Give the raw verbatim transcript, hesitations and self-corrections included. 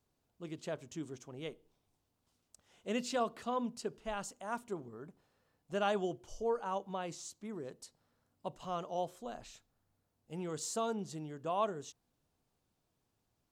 Look at chapter two, verse twenty-eight. And it shall come to pass afterward that I will pour out my spirit upon all flesh, and your sons and your daughters